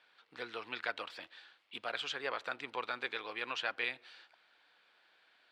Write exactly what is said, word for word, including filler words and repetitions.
del dos mil catorce. Y para eso sería bastante importante que el Gobierno se apee